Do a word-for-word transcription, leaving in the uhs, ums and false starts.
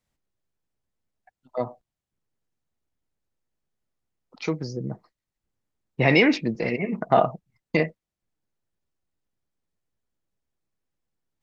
اه. تشوف الذمة. يعني ايه مش بت... يعني ايه اه